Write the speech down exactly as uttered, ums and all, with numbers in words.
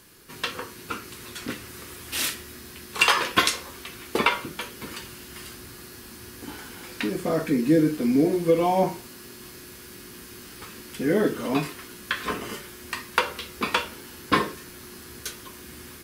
See if I can get it to move at all. There we go.